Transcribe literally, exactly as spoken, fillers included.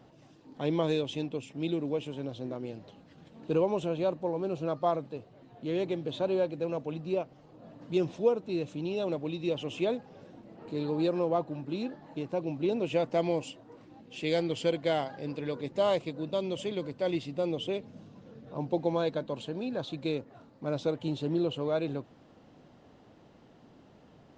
hay más de doscientos mil uruguayos en asentamiento. Pero vamos a llegar por lo menos una parte, y había que empezar y había que tener una política bien fuerte y definida, una política social que el gobierno va a cumplir y está cumpliendo. Ya estamos llegando cerca entre lo que está ejecutándose y lo que está licitándose a un poco más de catorce mil, así que van a ser quince mil los hogares lo